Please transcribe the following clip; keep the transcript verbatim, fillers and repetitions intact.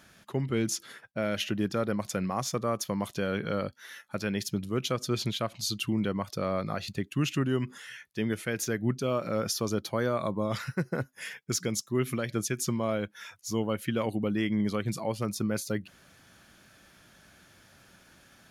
Kumpels äh, studiert da, der macht seinen Master da, zwar macht er, äh, hat er nichts mit Wirtschaftswissenschaften zu tun, der macht da ein Architekturstudium, dem gefällt es sehr gut da, äh, ist zwar sehr teuer, aber ist ganz cool. Vielleicht erzählst du mal so, weil viele auch überlegen, soll ich ins Auslandssemester gehen?